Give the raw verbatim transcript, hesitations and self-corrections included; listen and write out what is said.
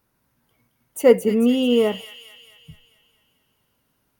تدمير.